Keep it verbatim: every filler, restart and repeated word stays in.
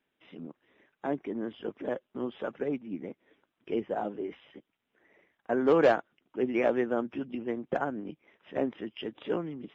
anche non, sopra, non saprei dire che età avesse. Allora quelli avevano più di vent'anni, senza eccezioni, mi